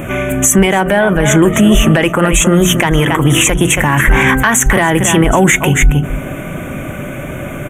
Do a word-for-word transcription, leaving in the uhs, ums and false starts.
S Mirabel ve žlutých velikonočních kanírkových šatičkách a s králičími oušky.